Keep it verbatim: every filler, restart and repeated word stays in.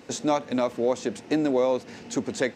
There's not enough warships in the world to protect